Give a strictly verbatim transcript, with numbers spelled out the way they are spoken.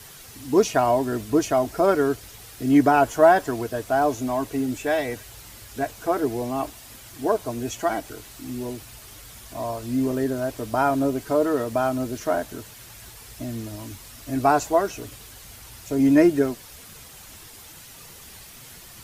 bush hog or bush hog cutter, and you buy a tractor with a thousand R P M shaft, that cutter will not work on this tractor. You will, uh, you will either have to buy another cutter or buy another tractor, and um, and vice versa. So you need to